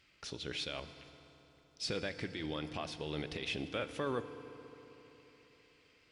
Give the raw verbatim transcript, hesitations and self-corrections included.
pixels or so. So that could be one possible limitation. But for